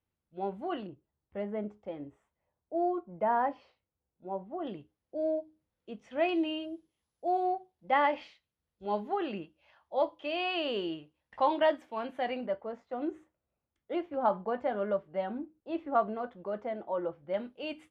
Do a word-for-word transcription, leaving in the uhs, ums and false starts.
Mwavuli, present tense. U dash mwavuli. U, it's raining. U dash mwavuli. Okay. Congrats for answering the questions. If you have gotten all of them, if you have not gotten all of them, it's